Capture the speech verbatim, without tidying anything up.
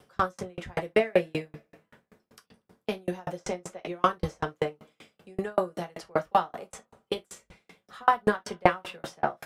constantly try to bury you, and you have the sense that you're onto something, you know that it's worthwhile. It's it's hard not to doubt yourself